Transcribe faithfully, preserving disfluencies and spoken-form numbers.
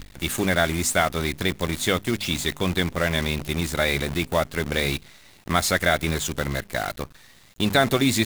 I funerali di Stato dei tre poliziotti uccisi contemporaneamente in Israele e dei quattro ebrei massacrati nel supermercato. Intanto l'ISIS